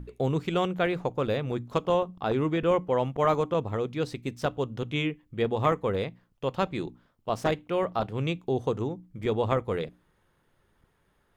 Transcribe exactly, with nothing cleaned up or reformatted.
অনুশীলনকাৰীসকলে মুখ্যতঃ আয়ুৰ্বেদৰ পৰম্পৰাগত ভাৰতীয় চিকিৎসা পদ্ধতিৰ ব্যৱহাৰ কৰে, তথাপিও পাশ্চাত্যৰ আধুনিক ঔষধো ব্যৱহাৰ কৰে।